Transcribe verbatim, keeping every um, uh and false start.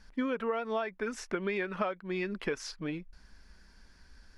You would run like this to me and hug me and kiss me.